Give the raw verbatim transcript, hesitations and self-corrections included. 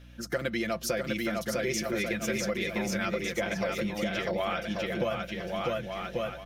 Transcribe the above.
It's going to be an upside defense, be an upside basically against anybody against now that he's got to have P J Watt. But, but, but,